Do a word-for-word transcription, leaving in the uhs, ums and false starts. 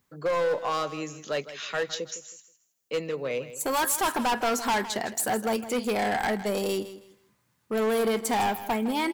go all these like hardships in the way. So let's talk about those hardships. I'd like to hear, are they related to financial